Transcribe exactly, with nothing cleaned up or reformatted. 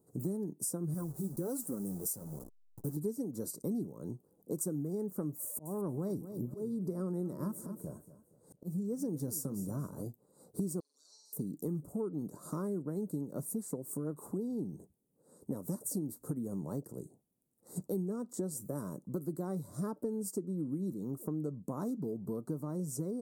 Then somehow he does run into someone. But it isn't just anyone. It's a man from far away, way down in Africa. And he isn't just some guy. He's a wealthy, important, high-ranking official for a queen. Now that seems pretty unlikely. And not just that, but the guy happens to be reading from the Bible book of Isaiah.